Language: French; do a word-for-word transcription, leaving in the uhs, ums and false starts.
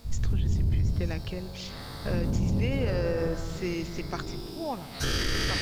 je sais plus c'était laquelle, euh, disait euh, c'est c'est parti pour là. C'est parti